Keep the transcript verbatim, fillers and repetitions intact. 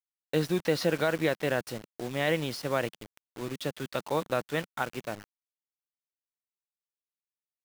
Ez dute ezer garbi ateratzen, umearen izebarekin, gurutzatutako datuen argitan.